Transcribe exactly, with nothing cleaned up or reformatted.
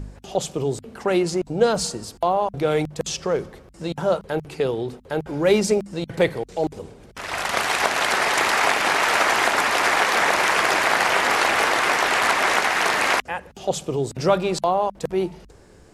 Hospitals are crazy. Nurses are going to stroke the hurt and killed and raising the pickle on them. At hospitals, druggies are to be